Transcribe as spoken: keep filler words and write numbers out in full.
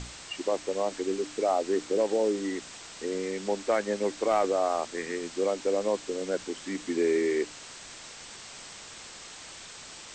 ci passano anche delle strade, però poi eh, montagna inoltrata eh, durante la notte non è possibile